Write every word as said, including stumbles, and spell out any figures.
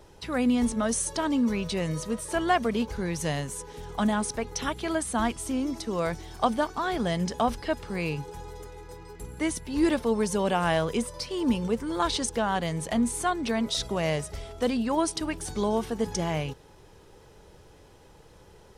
Mediterranean's most stunning regions with celebrity cruises on our spectacular sightseeing tour of the island of Capri. This beautiful resort isle is teeming with luscious gardens and sun-drenched squares that are yours to explore for the day.